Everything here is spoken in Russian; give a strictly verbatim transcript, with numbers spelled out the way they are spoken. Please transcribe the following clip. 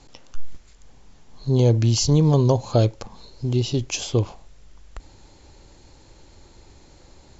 необъяснимо но хайп десять часов